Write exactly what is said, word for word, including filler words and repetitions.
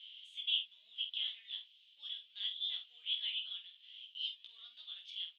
മനസ്സിനെ നോവിക്കാനുള്ള ഒരു നല്ല ഒഴികഴിവാണ് ഈ തുറന്നു പറച്ചില്.